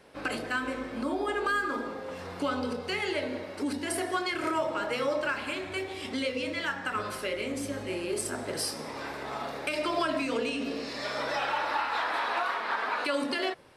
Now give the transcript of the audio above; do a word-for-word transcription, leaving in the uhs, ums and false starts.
Préstame. No, hermano. Cuando usted, le, usted se pone ropa de otra gente, le viene la transferencia de esa persona. Es como el violín. Que usted le